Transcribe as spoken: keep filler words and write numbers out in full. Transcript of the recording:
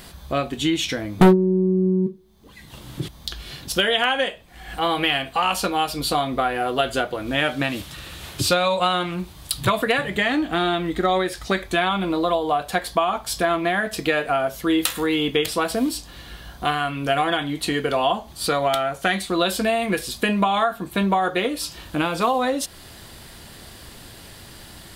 of the G string. So there you have it. Oh man, awesome, awesome song by uh, Led Zeppelin. They have many. So um, don't forget, again, um, you could always click down in the little uh, text box down there to get uh, three free bass lessons um, that aren't on YouTube at all. So uh, thanks for listening. This is Finbar from Finbar Bass, and as always,